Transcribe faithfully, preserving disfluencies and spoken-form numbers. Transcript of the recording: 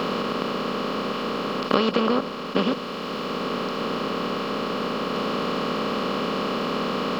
Oye, tengo... Uh-huh.